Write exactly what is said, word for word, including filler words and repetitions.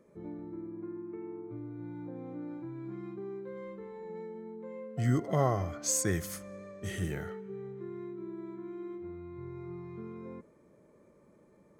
You are safe here.